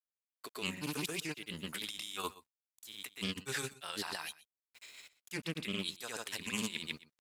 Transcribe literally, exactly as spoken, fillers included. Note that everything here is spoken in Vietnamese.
Cùng với chương trình radio Chị Tình Thương Ở Lại, chương trình cho thầy kinh nghiệm